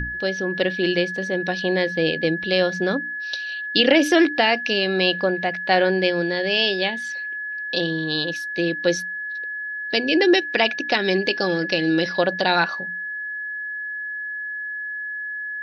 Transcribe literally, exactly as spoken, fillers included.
pues un perfil de estas en páginas de, de empleos, ¿no? Y resulta que me contactaron de una de ellas, eh, este, pues vendiéndome prácticamente como que el mejor trabajo.